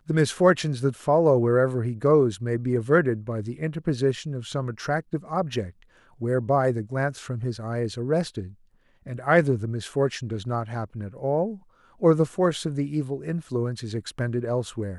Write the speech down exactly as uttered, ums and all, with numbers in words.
The misfortunes that follow wherever he goes may be averted by the interposition of some attractive object whereby the glance from his eye is arrested, and either the misfortune does not happen at all, or the force of the evil influence is expended elsewhere.